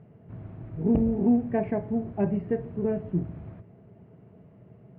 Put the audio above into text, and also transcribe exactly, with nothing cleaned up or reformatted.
Roux, roux, cachapou, à dix-sept pour un sou.